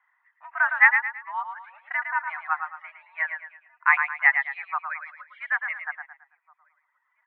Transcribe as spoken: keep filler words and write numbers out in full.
Um projeto piloto de enfrentamento às fake news. A iniciativa foi discutida terça-feira.